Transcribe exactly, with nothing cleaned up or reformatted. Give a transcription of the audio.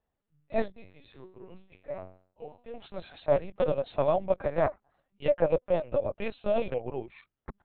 És difícil pronosticar el temps necessari per a dessalar un bacallà, ja que depèn de la peça i del gruix.